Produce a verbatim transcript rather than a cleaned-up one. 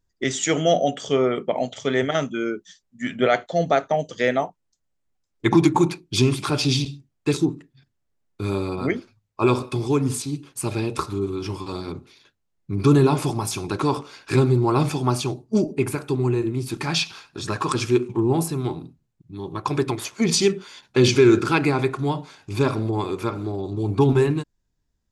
et sûrement entre, bah, entre les mains de, du- de la combattante Rena. Écoute, écoute, j'ai une stratégie. T'écoutes. Euh, Oui, alors, ton rôle ici, ça va être de, genre, euh, me donner l'information, d'accord? Ramène-moi l'information où exactement l'ennemi se cache, d'accord? Et je vais lancer mon, mon- ma compétence ultime et je vais le draguer avec moi vers mon, vers mon, mon domaine.